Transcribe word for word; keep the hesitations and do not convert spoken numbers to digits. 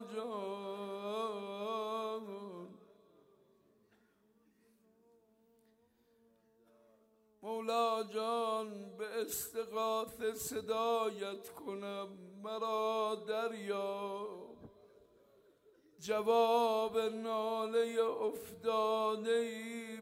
مولا جان به استغاثه صدایت کنم مرا دریاب، جواب ناله افتاده ای